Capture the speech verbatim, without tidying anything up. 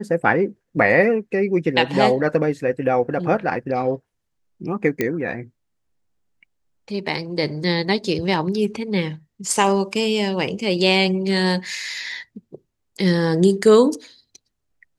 sẽ phải bẻ cái quy trình lại Đập từ hết đầu, database lại từ đầu, phải đập ừ. hết lại từ đầu, nó kiểu kiểu vậy. Thì bạn định ờ, nói chuyện với ổng như thế nào sau cái ờ, khoảng thời gian ờ, ờ, nghiên cứu?